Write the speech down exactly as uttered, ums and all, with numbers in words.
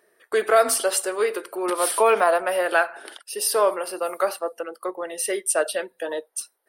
Kui prantslaste võidud kuuluvad kolmele mehele, siis soomlased on kasvatanud koguni seitse tšempionit.